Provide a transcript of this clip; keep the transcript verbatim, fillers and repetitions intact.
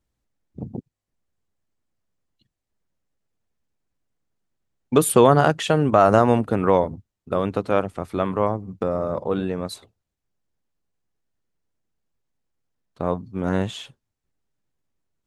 بص، هو انا اكشن بعدها ممكن رعب. لو انت تعرف افلام رعب آه، قول لي مثلا. طب ماشي.